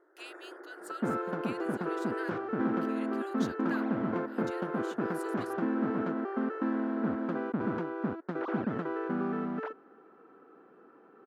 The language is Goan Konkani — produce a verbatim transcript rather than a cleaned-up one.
गेमिंग कन्सोल फोर के रिझोल्यूशनात खेळ खेळूंक शकता हाचेर विश्वासच बसना.